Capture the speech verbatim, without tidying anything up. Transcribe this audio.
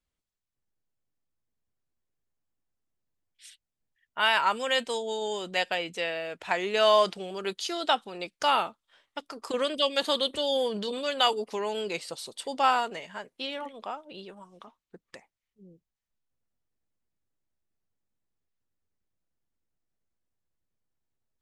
아, 아무래도 내가 이제 반려동물을 키우다 보니까 약간 그런 점에서도 좀 눈물 나고 그런 게 있었어. 초반에 한 일 화인가? 이 화인가? 그때. 음.